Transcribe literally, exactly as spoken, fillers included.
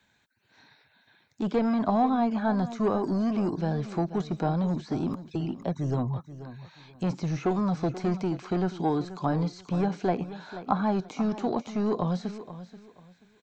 Igennem en årrække har natur og udeliv været i fokus i børnehuset Immerdal af Hvidovre. Institutionen har fået tildelt Friluftsrådets grønne spireflag og har i tyve toogtyve også